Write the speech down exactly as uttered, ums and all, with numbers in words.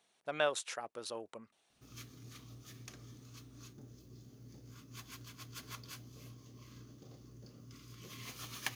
The mouse trap is open.